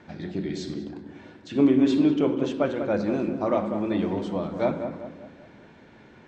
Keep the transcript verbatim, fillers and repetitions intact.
이렇게 되어 있습니다. 지금 읽은 십육 절부터 십팔 절까지는 바로 앞부분에 여호수아가